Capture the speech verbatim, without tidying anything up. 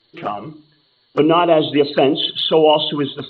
come, but not as the offense, so also is the